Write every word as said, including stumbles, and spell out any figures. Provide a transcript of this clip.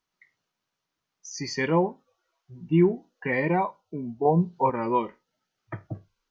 Ciceró diu que era un bon orador.